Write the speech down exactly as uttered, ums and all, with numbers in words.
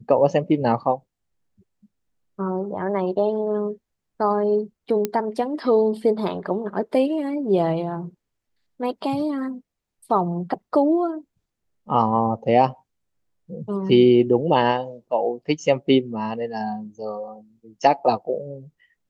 Cậu có xem phim nào không? Ờ, Dạo này đang ờ, coi Trung tâm chấn thương phim Hàn cũng nổi tiếng á, về ờ, mấy cái ờ, phòng cấp cứu á. Ờ, thế à? Ờ, Thì đúng mà, cậu thích xem phim mà nên là giờ chắc là cũng